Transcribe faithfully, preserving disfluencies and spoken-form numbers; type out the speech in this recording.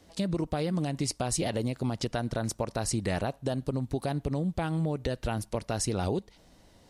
berupaya mengantisipasi adanya kemacetan transportasi darat dan penumpukan penumpang moda transportasi laut